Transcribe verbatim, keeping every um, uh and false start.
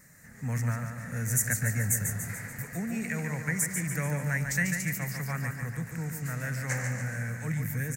można zyskać najwięcej. W Unii Europejskiej do najczęściej fałszowanych produktów należą oliwy.